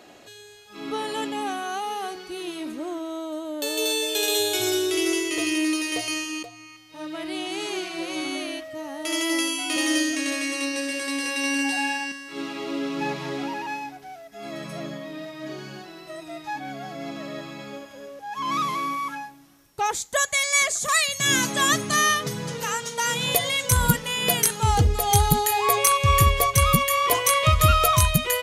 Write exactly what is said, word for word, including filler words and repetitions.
কষ্ট দিলে সই না যত কান্দাইলে